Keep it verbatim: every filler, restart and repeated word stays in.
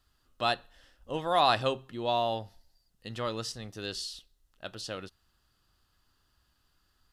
But overall, I hope you all enjoy listening to this episode.